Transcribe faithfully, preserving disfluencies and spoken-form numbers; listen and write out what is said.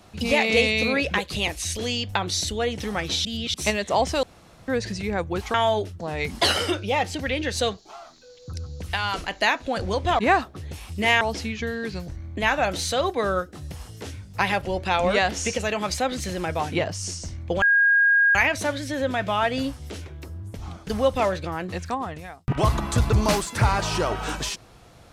Yeah, day three, I can't sleep. I'm sweating through my sheets. And it's also dangerous because you have withdrawal. Like, yeah, it's super dangerous. So, um, at that point, willpower. Yeah. Now, all seizures and. Now that I'm sober, I have willpower. Yes. Because I don't have substances in my body. Yes. But when I have substances in my body, the willpower's gone. It's gone. Yeah. Welcome to the Most High Show.